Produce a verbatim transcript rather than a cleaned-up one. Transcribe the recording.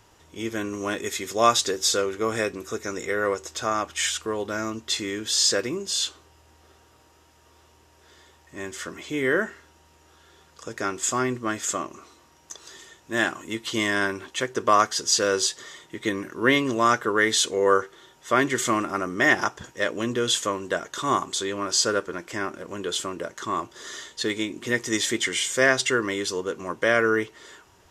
even when if you've lost it. So go ahead and click on the arrow at the top, scroll down to Settings, and from here click on Find My Phone. Now you can check the box that says you can ring, lock, erase, or find your phone on a map at windows phone dot com. So you want to set up an account at windows phone dot com so you can connect to these features faster, may use a little bit more battery.